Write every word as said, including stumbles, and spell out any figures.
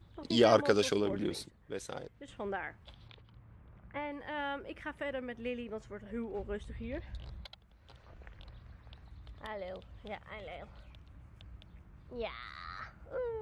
iyi Ja, man, arkadaş dat wordt hem olabiliyorsun niet. vesaire. Dus vandaar. En um, ik ga verder met Lily, want het wordt heel onrustig hier. Hallo. Ja, hallo. Ja.